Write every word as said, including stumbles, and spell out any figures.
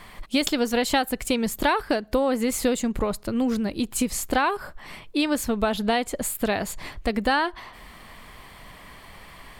Если возвращаться к теме страха, то здесь все очень просто. Нужно идти в страх и высвобождать стресс. Тогда